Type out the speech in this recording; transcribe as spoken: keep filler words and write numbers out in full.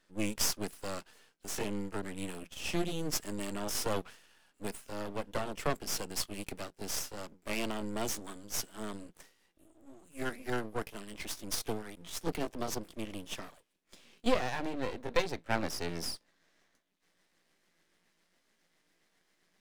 weeks with uh, the San Bernardino shootings, and then also with uh, what Donald Trump has said this week about this uh, ban on Muslims. Um, you're you're working on an interesting story, just looking at the Muslim community in Charlotte. Yeah, I mean, the, the basic premise is